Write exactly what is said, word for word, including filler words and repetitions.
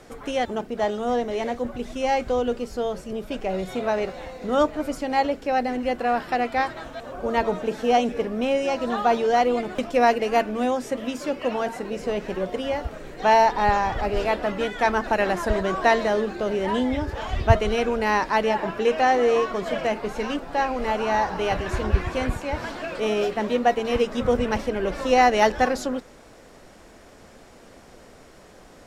Un hospital nuevo de mediana complejidad y todo lo que eso significa, es decir, va a haber nuevos profesionales que van a venir a trabajar acá, una complejidad intermedia que nos va a ayudar, es un hospital que va a agregar nuevos servicios como el servicio de geriatría, va a agregar también camas para la salud mental de adultos y de niños, va a tener una área completa de consultas de especialistas, un área de atención de urgencia, eh, también va a tener equipos de imagenología de alta resolución.